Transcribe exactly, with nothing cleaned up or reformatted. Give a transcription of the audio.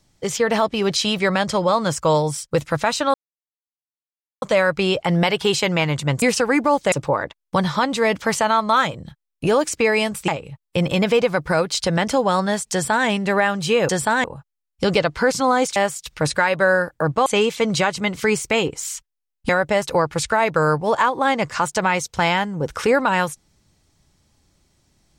is here to help you achieve your mental wellness goals with professional therapy and medication management. Your cerebral therapy support, one hundred percent online. You'll experience the an innovative approach to mental wellness designed around you. Design. You'll get a personalized test, prescriber, or both safe and judgment-free space. Therapist or prescriber will outline a customized plan with clear milestones